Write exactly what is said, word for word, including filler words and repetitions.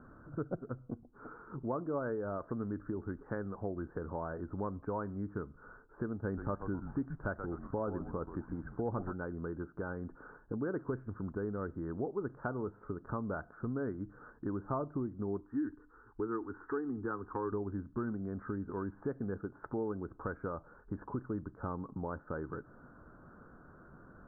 One guy uh, from the midfield who can hold his head high is one Jai Newcomb. seventeen touches, six tackles, five inside fifties, four hundred eighty metres gained. And we had a question from Dino here. What were the catalysts for the comeback? For me, it was hard to ignore Duke. Whether it was streaming down the corridor with his booming entries or his second effort spoiling with pressure, he's quickly become my favourite.